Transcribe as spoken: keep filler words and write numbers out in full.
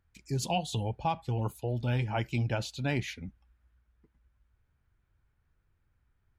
is also a popular full-day hiking destination.